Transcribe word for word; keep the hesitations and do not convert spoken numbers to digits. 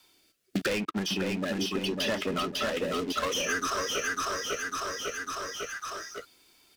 bank machine that you put your check in on Friday.